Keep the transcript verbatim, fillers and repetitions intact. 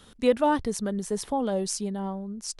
The advertisement is as follows, he announced.